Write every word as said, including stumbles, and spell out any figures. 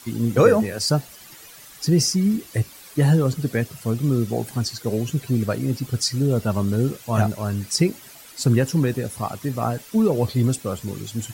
Jo, jo. Der. Så, så vil jeg sige, at jeg havde også en debat på folkemødet, hvor Franciska Rosenkilde var en af de partiledere, der var med, og, ja. en, og en ting, som jeg tog med derfra, det var, at ud over klimaspørgsmålet, som